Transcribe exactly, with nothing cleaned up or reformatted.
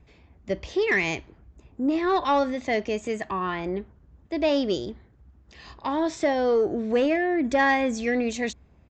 the parent, now all of the focus is on the baby. Also, where does your nutrition